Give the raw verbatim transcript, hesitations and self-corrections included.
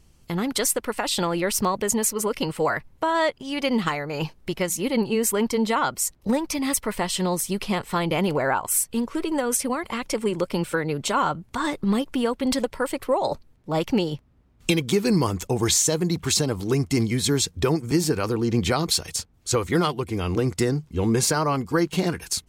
And I'm just the professional your small business was looking for. But you didn't hire me because you didn't use LinkedIn Jobs. LinkedIn has professionals you can't find anywhere else, including those who aren't actively looking for a new job, but might be open to the perfect role, like me. In a given month, over seventy percent of LinkedIn users don't visit other leading job sites. So if you're not looking on LinkedIn, you'll miss out on great candidates